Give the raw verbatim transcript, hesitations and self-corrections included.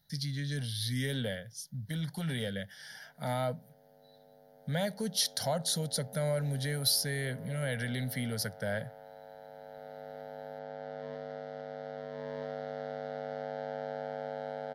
चीज़ें जो रियल है, बिल्कुल रियल है। आ, मैं कुछ थॉट सोच सकता हूँ और मुझे उससे यू नो एड्रेनलिन फील हो सकता है।